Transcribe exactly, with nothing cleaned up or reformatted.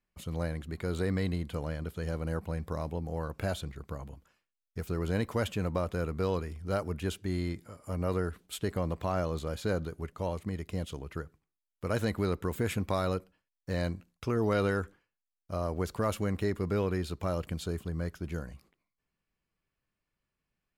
and landings because they may need to land if they have an airplane problem or a passenger problem. If there was any question about that ability, that would just be another stick on the pile, as I said, that would cause me to cancel the trip. But I think with a proficient pilot and clear weather uh, with crosswind capabilities, the pilot can safely make the journey.